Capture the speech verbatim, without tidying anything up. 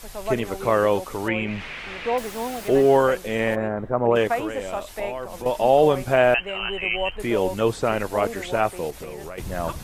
Kenny Vaccaro, Kareem Orr, and Kamalei Correa are all in pad field. No sign of Roger Saffold, though, right now.